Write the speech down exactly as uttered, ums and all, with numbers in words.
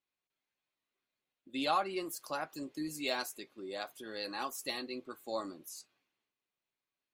The audience clapped enthusiastically after an outstanding performance.